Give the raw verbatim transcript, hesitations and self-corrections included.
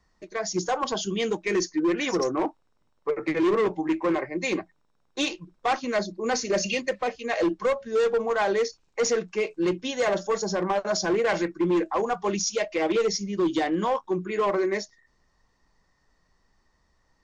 si estamos asumiendo que él escribió el libro, ¿no? Porque el libro lo publicó en Argentina. Y páginas, una, la siguiente página, el propio Evo Morales es el que le pide a las Fuerzas Armadas salir a reprimir a una policía que había decidido ya no cumplir órdenes